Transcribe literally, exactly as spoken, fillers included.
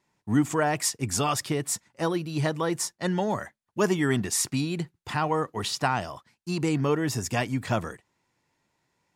Roof racks, exhaust kits, L E D headlights, and more. Whether you're into speed, power, or style, eBay Motors has got you covered.